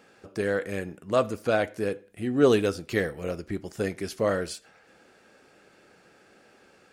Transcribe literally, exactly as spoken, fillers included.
there, and love the fact that he really doesn't care what other people think as far as